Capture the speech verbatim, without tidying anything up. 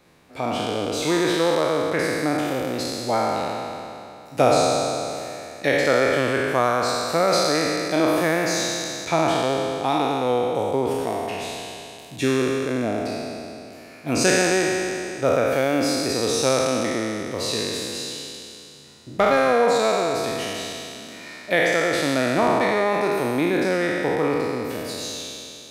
punishable. The Swedish law by the prison meant for at least one year. Thus, extradition requires, firstly, an offence punishable under the law of both countries, dual criminality, and secondly, that the offence is of a certain degree of seriousness. But there are also other restrictions. Extradition may not be granted for military or political